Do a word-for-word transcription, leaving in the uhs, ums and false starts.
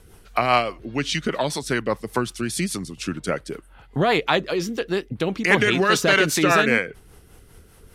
Uh, which you could also say about the first three seasons of True Detective. Right. I, isn't there, don't people and hate the second season? Started.